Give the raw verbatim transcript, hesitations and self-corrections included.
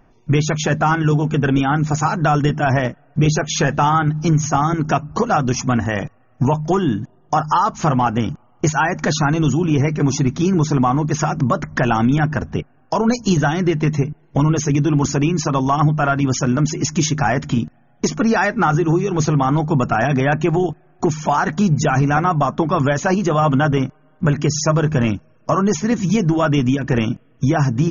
बेशक शैतान लोगों के दरमियान फसाद डाल देता है। बेशक शैतान इंसान का खुला दुश्मन है। वकुल, और आप फरमा दें, इस आयत का शान नुज़ूल यह है कि मुशरिकीन मुसलमानों के साथ बद कलामियां करते और उन्हें ईज़ाएं देते थे। उन्होंने सय्यदुल मुरसलीन सल्लल्लाहु अलैहि वसल्लम से इसकी शिकायत की। इस पर यह आयत नाजिल हुई और मुसलमानों को बताया गया कि वो कुफ्फार की जाहिलाना बातों का वैसा ही जवाब न दें, बल्कि सब्र करें और उन्हें सिर्फ ये दुआ दे दिया करें, यहदी